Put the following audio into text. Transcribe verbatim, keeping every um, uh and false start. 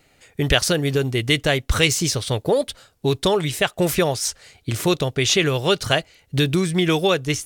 Une personne lui donne des détails précis sur son compte, autant lui faire confiance. Il faut empêcher le retrait de douze mille euros à destination